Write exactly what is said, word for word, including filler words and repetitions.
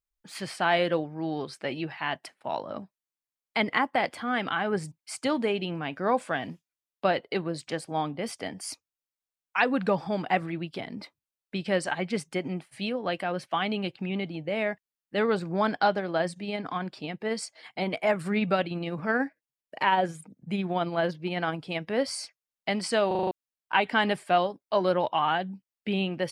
societal rules that you had to follow. And at that time, I was still dating my girlfriend, but it was just long distance. I would go home every weekend because I just didn't feel like I was finding a community there. There was one other lesbian on campus, and everybody knew her as the one lesbian on campus. And so I kind of felt a little odd being the